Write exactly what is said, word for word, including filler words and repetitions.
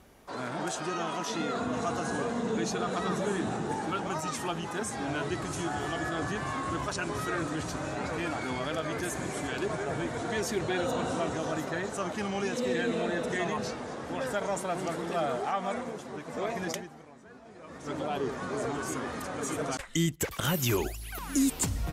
باش ندير غشي خطا زوين باش ندير خطا زوين ما تزيدش في لا فيتاس لان ديك تجي لا فيتاس تزيد ما يبقاش عندك فران باش كاين هو غير لا فيتاس تمشي عليك بيان سور باين تبارك الله الكافاري كاين صافي كاين الموليات كاين الموليات كاينين وحتى الراس راه تبارك الله عامر ما كايناش بيت بالراس تبارك الله عليك. Hit Radio. Hit